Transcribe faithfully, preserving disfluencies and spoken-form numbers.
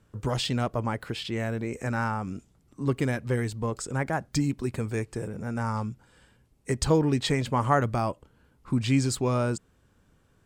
brushing up on my Christianity and um, looking at various books, and I got deeply convicted, and, and um, it totally changed my heart about who Jesus was.